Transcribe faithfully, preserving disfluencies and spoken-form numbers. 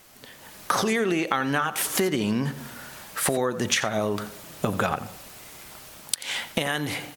clearly are not fitting for the child of God. And